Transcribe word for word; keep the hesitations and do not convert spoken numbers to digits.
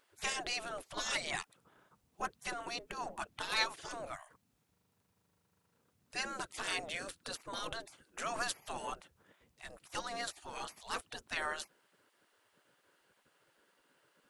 Can't even fly yet. What can we do but die of hunger? Then the kind youth dismounted, drew his sword, and killing his horse, left it there as